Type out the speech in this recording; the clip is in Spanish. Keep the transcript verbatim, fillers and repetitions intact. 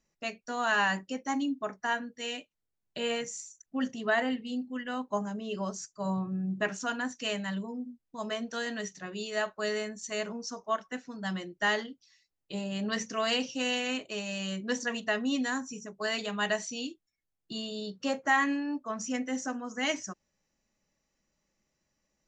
respecto a qué tan importante es cultivar el vínculo con amigos, con personas que en algún momento de nuestra vida pueden ser un soporte fundamental, eh, nuestro eje, eh, nuestra vitamina, si se puede llamar así, y qué tan conscientes somos de eso.